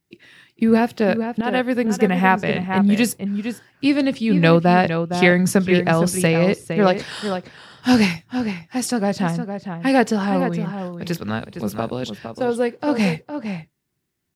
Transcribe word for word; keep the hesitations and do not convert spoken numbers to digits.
You have to, you have not to, everything's going to happen. And you just, and you just, even if you, know, if that, you know that, hearing somebody hearing else somebody say else it, say you're like, you're like, okay, okay, I still got time. I still got time. I got till Halloween, I got till Halloween. Which is when that was, was, published. was published. So I was like, okay, okay.